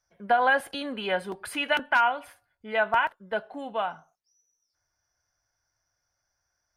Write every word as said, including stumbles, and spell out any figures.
de les Índies Occidentals, llevat de Cuba.